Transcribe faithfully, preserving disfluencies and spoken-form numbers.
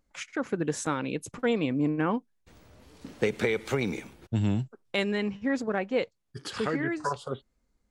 extra for the Dasani. It's premium, you know? They pay a premium. Mm-hmm. And then here's what I get. It's so highly processed.